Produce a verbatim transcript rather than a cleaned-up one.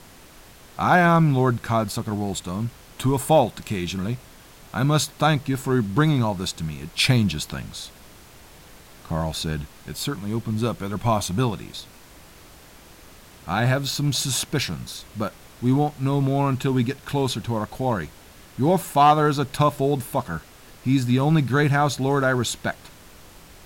I am Lord Codsucker Woolstone, to a fault occasionally. I must thank you for bringing all this to me. It changes things." Carl said, "It certainly opens up other possibilities." "I have some suspicions, but we won't know more until we get closer to our quarry. Your father is a tough old fucker. He's the only great house lord I respect.